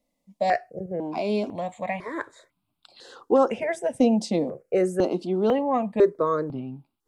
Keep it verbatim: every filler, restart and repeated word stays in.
but mm-hmm. I love what I have. Well, here's the thing too, is that if you really want good bonding,